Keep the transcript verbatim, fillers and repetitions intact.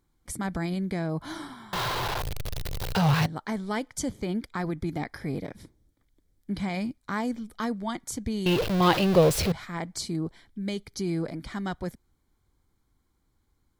makes my brain go, oh, I, I like to think I would be that creative. Okay. I, I want to be Ma Ingalls, who had to make do and come up with